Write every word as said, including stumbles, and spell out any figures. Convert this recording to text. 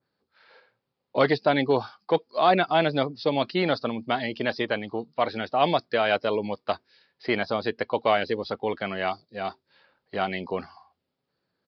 oikeastaan niin kuin, aina, aina se on mua kiinnostanut, mutta mä en ikinä siitä niin kuin varsinaista ammattia ajatellut, mutta siinä se on sitten koko ajan sivussa kulkenut ja, ja, ja niin kuin